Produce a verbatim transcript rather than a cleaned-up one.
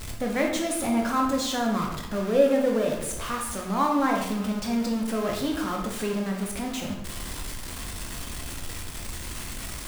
The virtuous and accomplished Charlemont, a Whig of the Whigs, passed a long life in contending for what he called the freedom of his country.